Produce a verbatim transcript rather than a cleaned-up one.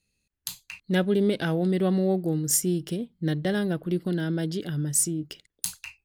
Nabulime awoomerwa muwogo omusiike naddala nga kuliko n'amagi amasiike.